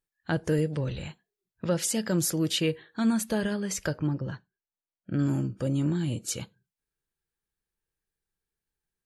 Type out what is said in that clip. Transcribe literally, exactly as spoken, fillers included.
а то и более. Во всяком случае, она старалась как могла. «Ну, понимаете...»